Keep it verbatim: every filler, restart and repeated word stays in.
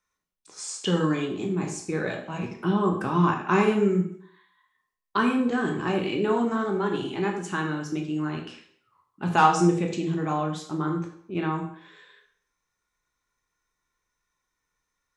stirring in my spirit, like, oh God, I am I am done. I no amount of money. And at the time I was making like a thousand to fifteen hundred dollars a month, you know.